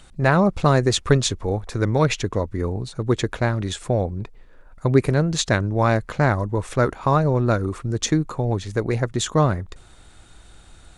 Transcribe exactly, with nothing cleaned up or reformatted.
Now apply this principle to the moisture globules of which a cloud is formed, and we can understand why a cloud will float high or low from the two causes that we have described.